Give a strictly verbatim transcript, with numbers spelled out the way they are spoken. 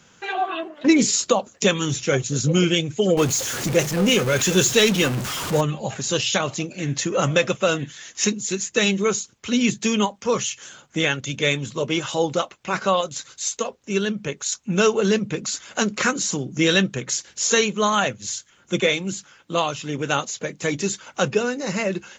These stopped demonstrators moving forwards to get nearer to the stadium. One officer shouting into a megaphone, "Since it's dangerous, please do not push." The anti-games lobby hold up placards, "Stop the Olympics, no Olympics," and "Cancel the Olympics, save lives." The games, largely without spectators, are going ahead